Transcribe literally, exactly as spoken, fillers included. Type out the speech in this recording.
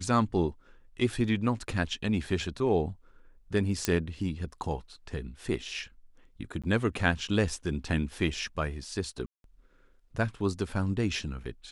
example, if he did not catch any fish at all, then he said he had caught ten fish. You could never catch less than ten fish by his system. That was the foundation of it.